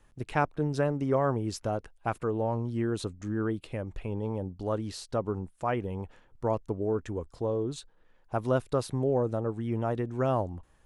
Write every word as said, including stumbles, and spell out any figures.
The captains and the armies that, after long years of dreary campaigning and bloody stubborn fighting, brought the war to a close, have left us more than a reunited realm,